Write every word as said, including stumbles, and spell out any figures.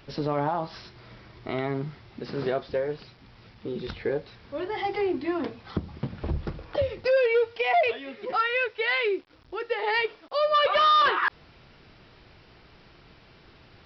This is our house, and this is the upstairs. He just tripped. What the heck are you doing? Dude, are you okay? Are you okay? Are you okay? What the heck? Oh my God!